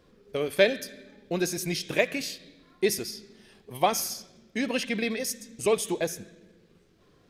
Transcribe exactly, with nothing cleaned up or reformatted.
äh, fällt und es ist nicht dreckig, iss es. Was übrig geblieben ist, sollst du essen.